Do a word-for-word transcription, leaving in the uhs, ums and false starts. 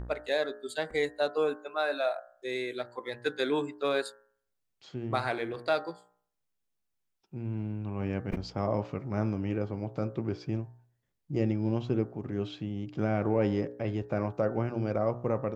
parqueadero. Tú sabes que está todo el tema de, la, de las corrientes de luz y todo eso. Sí. Bájale los tacos. Mm, no lo había pensado, Fernando. Mira, somos tantos vecinos y a ninguno se le ocurrió. Sí, claro, ahí, ahí están los tacos enumerados por aparte.